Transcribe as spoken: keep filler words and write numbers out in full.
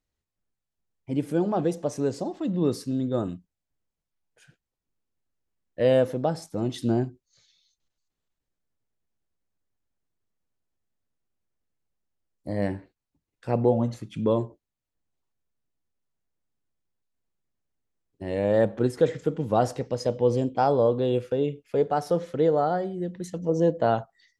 Ele foi uma vez pra seleção ou foi duas, se não me engano? É, foi bastante, né? É, acabou muito o futebol. É, por isso que eu acho que foi pro Vasco, que é pra se aposentar logo. Aí foi, foi pra sofrer lá e depois se aposentar.